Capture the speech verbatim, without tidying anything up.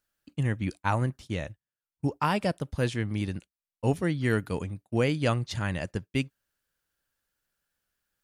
interview Alan Tien, who I got the pleasure of meeting over a year ago in Guiyang, China at the Big